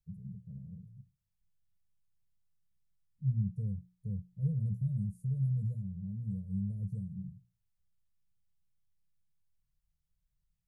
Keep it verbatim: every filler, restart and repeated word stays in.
我准备跑哪里去？嗯，对对，而且我那朋友十多年没见了，我们也应该见一面。